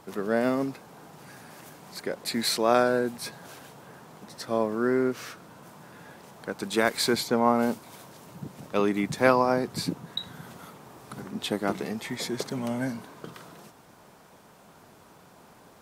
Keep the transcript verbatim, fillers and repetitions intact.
it around. It's got two slides, it's a tall roof, got the jack system on it, L E D taillights. Go ahead and check out the entry system on it.